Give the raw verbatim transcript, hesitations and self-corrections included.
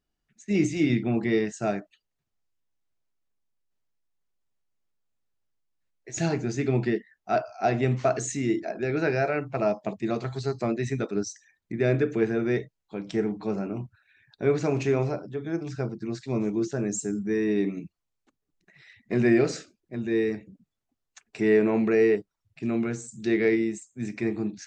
Sí, sí, como que, exacto. Exacto, sí, como que a- alguien, pa- sí, de algo se agarran para partir a otra cosa totalmente distinta, pero es, idealmente puede ser de cualquier cosa, ¿no? A mí me gusta mucho, digamos, a- yo creo que de los capítulos que más me gustan es el de, el de Dios, el de que un hombre, que un hombre llega y s- dice que, encon-